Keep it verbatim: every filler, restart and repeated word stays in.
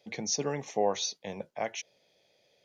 In considering force in action,